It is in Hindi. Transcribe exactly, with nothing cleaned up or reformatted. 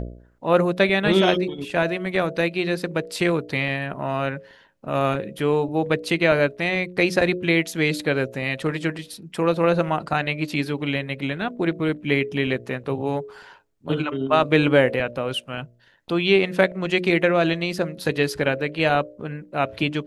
और होता क्या है ना, शादी हम्म। शादी में क्या होता है कि जैसे बच्चे होते हैं, और अ, जो वो बच्चे क्या करते हैं, कई सारी प्लेट्स वेस्ट कर देते हैं, छोटी छोटी थोड़ा थोड़ा सा खाने की चीज़ों को लेने के लिए ना पूरी पूरी प्लेट ले लेते हैं, तो वो लंबा हम्म। बिल बैठ जाता है उसमें। तो ये इनफैक्ट मुझे केटर वाले ने ही सजेस्ट करा था कि आप उन- आपकी जो